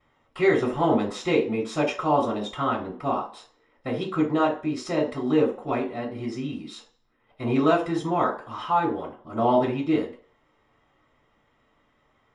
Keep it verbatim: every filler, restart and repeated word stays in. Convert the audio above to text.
Cares of home and state made such calls on his time and thoughts that he could not be said to live quite at his ease, and he left his mark, a high one, on all that he did.